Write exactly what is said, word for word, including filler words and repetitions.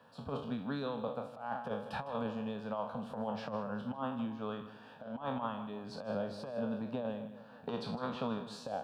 supposed to be real, but the fact of television is it all comes from one showrunner's mind usually. And my mind is, as I said in the beginning, it's racially obsessed.